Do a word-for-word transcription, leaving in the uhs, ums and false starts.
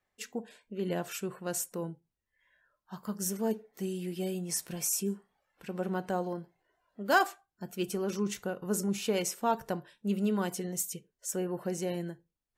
вилявшую хвостом. «А как звать-то ее я и не спросил», — пробормотал он. «Гав!» — ответила жучка, возмущаясь фактом невнимательности своего хозяина.